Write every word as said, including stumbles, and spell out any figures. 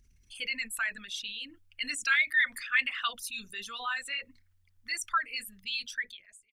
hidden inside the machine. And this diagram kind of helps you visualize it. This part is the trickiest.